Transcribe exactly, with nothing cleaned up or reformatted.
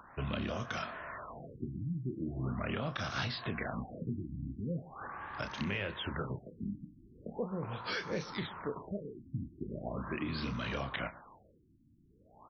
Mallorca. Uwe Mallorca reiste gern hat Meer zu beobachten. Oh, es ist so toll. Die Insel Mallorca.